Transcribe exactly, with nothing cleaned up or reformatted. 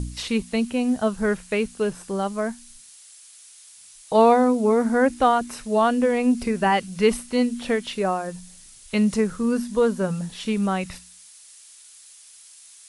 she thinking of her faithless lover? Or were her thoughts wandering to that distant churchyard, into whose bosom she might